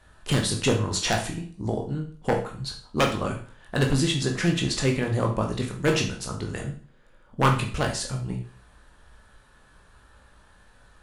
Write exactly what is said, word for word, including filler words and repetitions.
Camps of Generals Chaffee, Lawton, Hawkins, Ludlow, and the positions and trenches taken and held by the different regiments under them, one can place only